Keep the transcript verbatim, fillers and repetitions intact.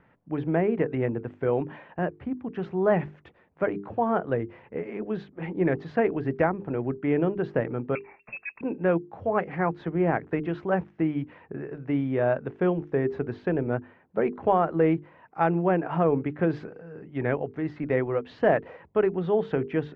was made at the end of the film, uh, people just left very quietly. It was, you know, to say it was a dampener would be an understatement, but didn't know quite how to react. They just left the the uh, the film theatre, the cinema, very quietly and went home because, uh, you know, obviously they were upset. But it was also just